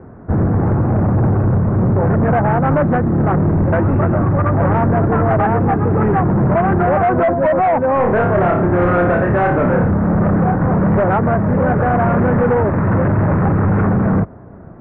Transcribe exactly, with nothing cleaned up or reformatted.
मेरा ख्याल है शायद इस्लाम